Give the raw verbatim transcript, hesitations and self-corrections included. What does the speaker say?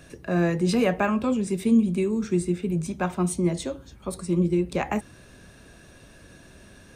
Euh, déjà, il n'y a pas longtemps, je vous ai fait une vidéo où je vous ai fait les dix parfums signature. Je pense que c'est une vidéo qui a assez...